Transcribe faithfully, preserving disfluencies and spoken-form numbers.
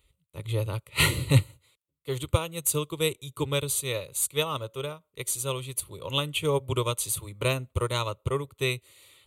Takže tak. Každopádně celkově e-commerce je skvělá metoda, jak si založit svůj online shop, budovat si svůj brand, prodávat produkty